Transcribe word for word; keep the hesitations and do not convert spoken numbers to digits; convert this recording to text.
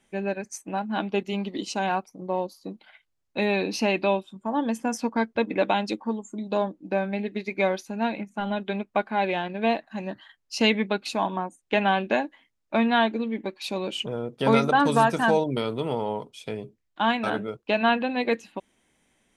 çevreler açısından hem dediğin gibi iş hayatında olsun, e, şeyde olsun falan. Mesela sokakta bile bence kolu full dö- dövmeli biri görseler insanlar dönüp bakar yani ve hani şey bir bakış olmaz. Genelde önyargılı bir bakış olur. Evet, O genelde yüzden pozitif zaten olmuyor değil mi o şey aynen yargı? genelde negatif olur.